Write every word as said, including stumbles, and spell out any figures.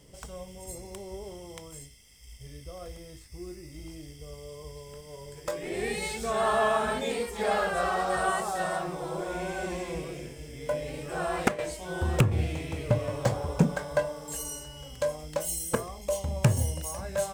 সময় হৃদয়ে স্ফুরিল কৃষ্ণ নিত্যাদাসময় হৃদয়ে স্ফুরিল